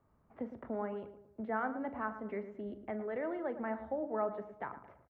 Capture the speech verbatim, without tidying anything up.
At this point, John's in the passenger seat, and literally, like, my whole world just stopped.